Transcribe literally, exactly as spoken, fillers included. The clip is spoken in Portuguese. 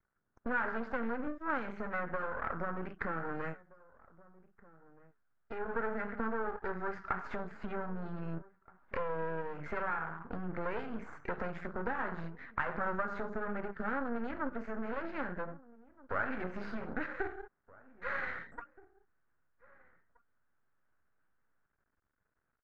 Não, a gente tem muita influência, né, do, do americano, né? Eu, por exemplo, quando eu eu vou assistir um filme, é, sei lá, em inglês, eu tenho dificuldade. Aí quando eu vou assistir um filme americano, menino, não precisa nem legenda. Tô ali assistindo.